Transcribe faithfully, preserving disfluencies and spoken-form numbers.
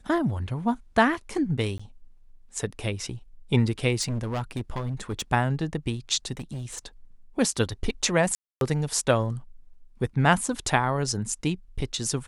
"I wonder what that can be," said Katy, indicating the rocky point which bounded the beach to the east, where stood a picturesque building of stone, with massive towers and steep pitches of